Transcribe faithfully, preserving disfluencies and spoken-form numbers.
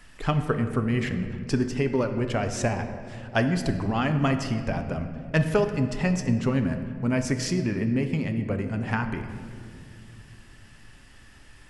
Come for information to the table at which I sat. I used to grind my teeth at them and felt intense enjoyment when I succeeded in making anybody unhappy.